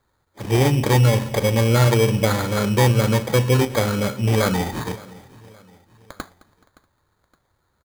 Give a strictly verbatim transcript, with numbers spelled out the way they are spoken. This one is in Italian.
rientra inoltre nell'area urbana della metropolitana milanese.